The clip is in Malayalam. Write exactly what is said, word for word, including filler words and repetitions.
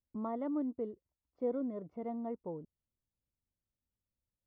മലമുൻപിൽ ചെറുനിർഝരങ്ങൾ പോൽ.